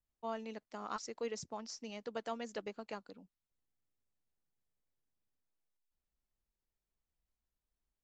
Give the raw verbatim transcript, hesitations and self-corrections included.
Call नहीं लगता, आपसे कोई रिस्पॉन्स नहीं है, तो बताओ मैं इस डब्बे का क्या करूं।